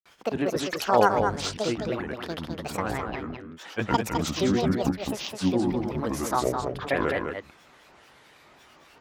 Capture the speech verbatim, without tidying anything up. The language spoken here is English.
The British tall, stately, king beside him, and experience with soft carrot.